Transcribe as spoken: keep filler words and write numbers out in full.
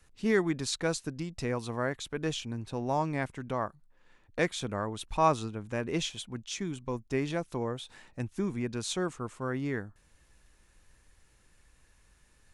Here we discuss the details of our expedition until long after dark. Exodar was positive that Ishis would choose both Dejah Thoris and Thuvia to serve her for a year.